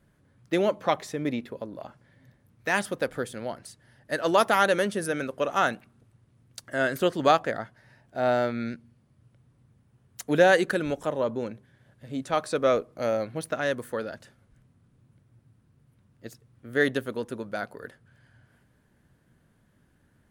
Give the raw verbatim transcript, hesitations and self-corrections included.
They want proximity to Allah. That's what that person wants. And Allah Ta'ala mentions them in the Quran, uh, in Surah Al-Waqi'ah. Um, أُولَٰئِكَ الْمُقَرَّبُونَ. He talks about, uh, what's the ayah before that? It's very difficult to go backward.